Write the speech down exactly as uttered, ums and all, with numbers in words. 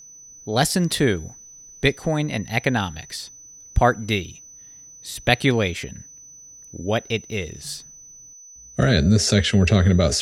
Lesson two, Bitcoin and Economics, Part D, Speculation, What It Is. All right, in this section we're talking about